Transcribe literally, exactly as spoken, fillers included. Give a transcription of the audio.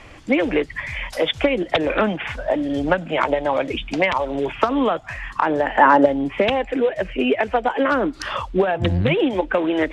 يوجد أشكال العنف المبني على نوع الاجتماع والمسلط على على النساء في الفضاء العام، ومن بين مكونات